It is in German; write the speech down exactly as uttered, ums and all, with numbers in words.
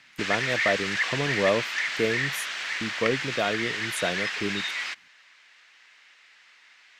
gewann er bei den Commonwealth Games die Goldmedaille in seiner König.